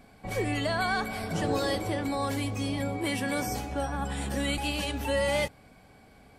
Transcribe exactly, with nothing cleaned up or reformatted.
Plus là, j'aimerais tellement lui dire, mais je n'ose pas, lui qui me fait